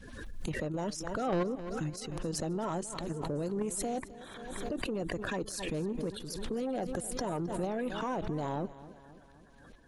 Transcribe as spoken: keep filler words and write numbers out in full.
If I must go, I suppose I must, Uncle said, looking at the kite string, which was pulling at the stump very hard now.